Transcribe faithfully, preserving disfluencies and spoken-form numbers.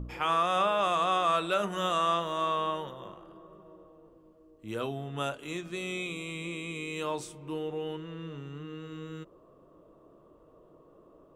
حالها يومئذ يصدر